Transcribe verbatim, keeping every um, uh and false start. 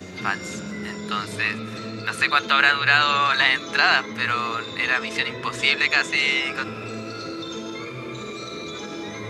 fans. Entonces, no sé cuánto habrá durado las entradas, pero era misión imposible casi con...